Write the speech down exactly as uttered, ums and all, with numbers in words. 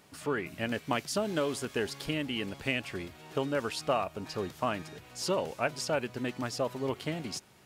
free. And if my son knows that there's candy in the pantry, he'll never stop until he finds it. So I've decided to make myself a little candy stand.